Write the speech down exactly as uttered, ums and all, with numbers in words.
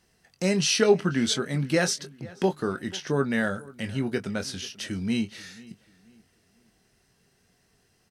and show producer and guest booker extraordinaire, and he will get the message to me.